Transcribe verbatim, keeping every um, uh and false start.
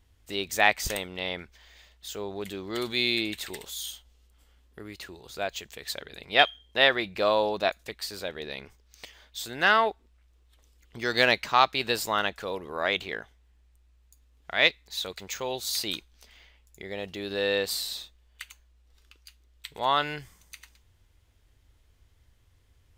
the exact same name. So we'll do Ruby tools. Ruby tools. That should fix everything. Yep. There we go. That fixes everything. So now you're going to copy this line of code right here. Alright, so Control C. You're going to do this one,